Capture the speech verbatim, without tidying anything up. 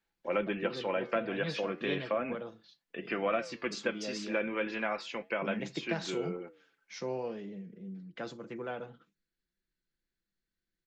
voilà, de lire sur l'iPad, de lire años sur ya le tiene téléphone, recuerdos et que de, voilà, si de petit su à día a petit, si la día. nouvelle génération perd Y en este l'habitude caso, de, yo, en, en mi caso particular,